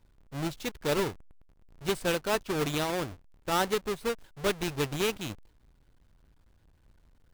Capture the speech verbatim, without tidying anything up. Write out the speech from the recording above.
निश्चत करो जे सड़कां चौड़ियां होन तां जे तुस बड्डी गड्डियें गी